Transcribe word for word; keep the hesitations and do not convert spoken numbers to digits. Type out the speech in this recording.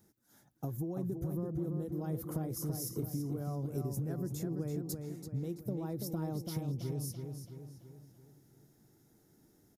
Avoid the proverbial midlife crisis, if you will. It is never too late. Make the lifestyle changes.